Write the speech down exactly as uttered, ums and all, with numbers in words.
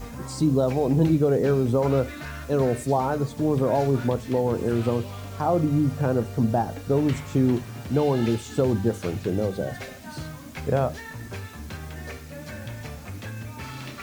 sea level, and then you go to Arizona and it'll fly. The scores are always much lower in Arizona. How do you kind of combat those two, knowing they're so different in those aspects? Yeah.